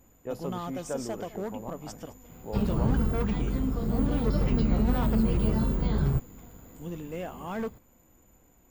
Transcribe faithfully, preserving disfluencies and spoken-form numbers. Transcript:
ಗುಣಾದ ಶತಕೋಟಿ ಪ್ರವಿಸ್ತರು. இந்த நூறு கோடியை மூணு எப்படி மூணாக பிரிப்பது? முதலிலே ஆளு